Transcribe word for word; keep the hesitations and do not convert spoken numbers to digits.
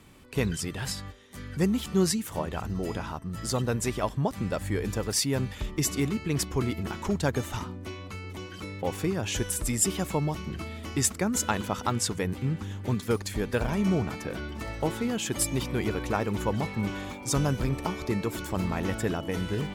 Kennen Sie das? Wenn nicht nur Sie Freude an Mode haben, sondern sich auch Motten dafür interessieren, ist Ihr Lieblingspulli in akuter Gefahr. Orfea schützt Sie sicher vor Motten, ist ganz einfach anzuwenden und wirkt für drei Monate. Orfea schützt nicht nur Ihre Kleidung vor Motten, sondern bringt auch den Duft von Maillette Lavendel,